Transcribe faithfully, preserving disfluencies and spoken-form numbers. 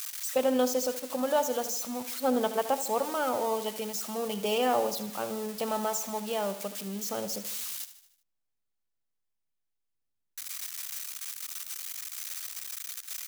Pero no sé, eso tú cómo lo haces, lo haces como usando una plataforma o ya tienes como una idea o es un, un tema más como guiado por ti mismo, no sé.